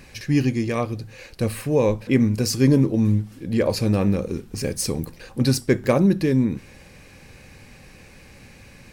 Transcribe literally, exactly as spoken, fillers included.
schwierige Jahre davor, eben das Ringen um die Auseinandersetzung. Und es begann mit den